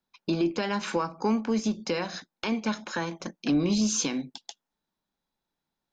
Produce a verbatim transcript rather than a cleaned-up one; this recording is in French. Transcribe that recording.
Il est à la fois compositeur, interprète et musicien.